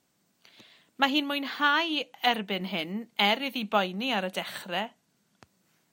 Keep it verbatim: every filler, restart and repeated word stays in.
Mae hi'n mwynhau erbyn hyn er iddi boeni ar y dechrau.